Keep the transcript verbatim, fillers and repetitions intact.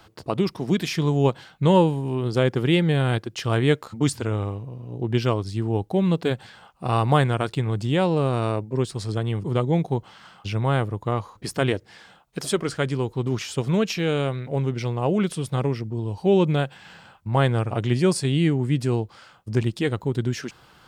подушку, вытащил его, но за это время этот человек быстро убежал из его комнаты, а Майнер откинул одеяло, бросился за ним вдогонку, сжимая в руках пистолет. Это все происходило около двух часов ночи, он выбежал на улицу, снаружи было холодно, Майнер огляделся и увидел вдалеке какого-то идущего